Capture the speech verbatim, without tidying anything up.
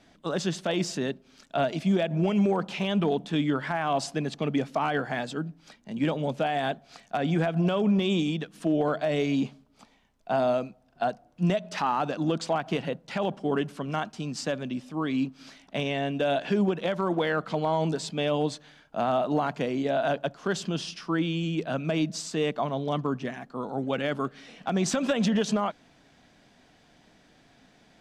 let's just face it, uh, if you add one more candle to your house, then it's going to be a fire hazard, and you don't want that. Uh, you have no need for a, um, a necktie that looks like it had teleported from nineteen seventy-three, and uh, who would ever wear cologne that smells uh, like a, a, a Christmas tree uh, made sick on a lumberjack or, or whatever? I mean, some things you're just not